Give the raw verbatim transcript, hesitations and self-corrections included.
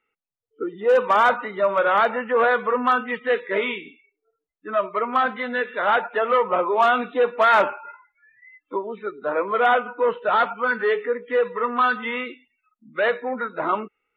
तो ये बात यमराज जो है ब्रह्मा जी से कही, जब ब्रह्मा जी ने कहा चलो भगवान के पास, तो उस धर्मराज को साथ में लेकर के ब्रह्मा जी बैकुंठ धाम